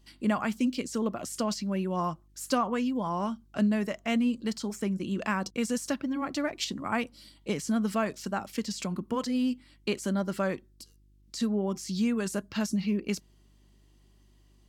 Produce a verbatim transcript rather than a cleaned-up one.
You know, I think it's all about starting where you are. Start where you are and know that any little thing that you add is a step in the right direction, right? It's another vote for that fitter, stronger body. It's another vote towards you as a person who is